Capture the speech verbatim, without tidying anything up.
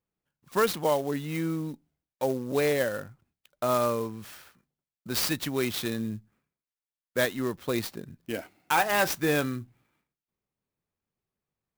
First of all, were you aware of the situation that you were placed in? Yeah. I asked them